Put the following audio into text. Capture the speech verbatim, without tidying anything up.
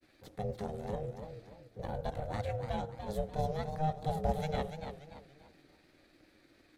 Spętową doprowadził do zupełnego pozbawienia